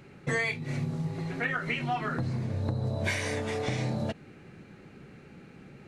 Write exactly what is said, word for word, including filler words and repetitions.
Great. Your favorite meat lovers.